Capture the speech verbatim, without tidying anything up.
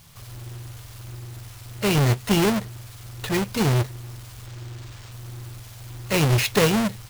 Ene tien, twee tien. Ene steen,